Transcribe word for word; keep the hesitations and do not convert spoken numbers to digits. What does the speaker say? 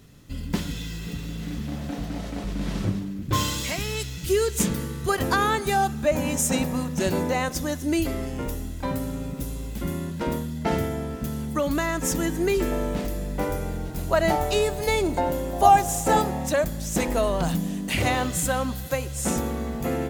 Hey, cutes, put on your bassy boots and dance with me. Romance with me. What an evening for some terpsichore handsome face.